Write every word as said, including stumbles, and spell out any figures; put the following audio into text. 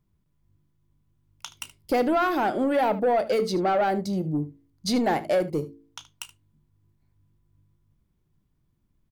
Kedu aha nri abụọ eji mara ndị Igbo: ji na ede?